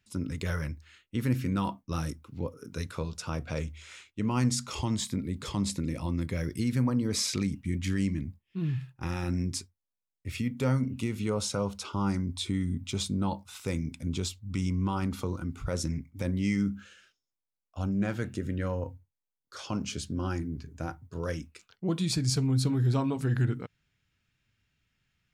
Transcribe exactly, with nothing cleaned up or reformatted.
constantly going. Even if you're not like what they call type A, your mind's constantly, constantly on the go. Even when you're asleep, you're dreaming. Mm. And if you don't give yourself time to just not think and just be mindful and present, then you are never giving your conscious mind that break. What do you say to someone when someone goes, I'm not very good at that?